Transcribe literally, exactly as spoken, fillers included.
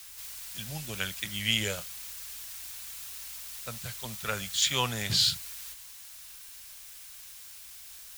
el mundo en el que vivía, tantas contradicciones,